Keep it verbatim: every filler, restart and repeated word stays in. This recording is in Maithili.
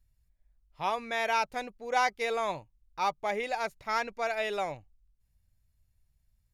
हम मैराथन पूरा केलहुँ आ पहिल स्थान पर अयलहुँ।